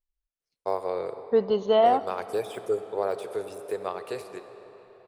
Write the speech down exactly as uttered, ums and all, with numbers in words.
Par euh, Le euh, désert. Marrakech, tu peux, voilà, tu peux visiter Marrakech.